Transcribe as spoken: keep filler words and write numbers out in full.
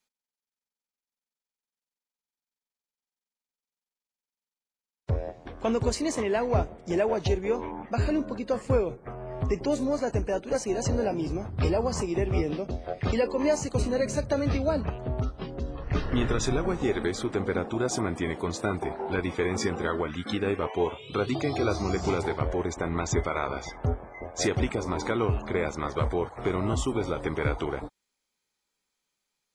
Cuando cocines en el agua y el agua hirvió, bájale un poquito al fuego. De todos modos, la temperatura seguirá siendo la misma, el agua seguirá hirviendo y la comida se cocinará exactamente igual. Mientras el agua hierve, su temperatura se mantiene constante. La diferencia entre agua líquida y vapor radica en que las moléculas de vapor están más separadas. Si aplicas más calor, creas más vapor, pero no subes la temperatura.